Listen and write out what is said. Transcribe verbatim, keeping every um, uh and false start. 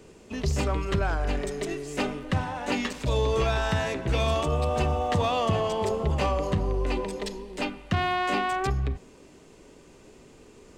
Live some life, live some life before I go.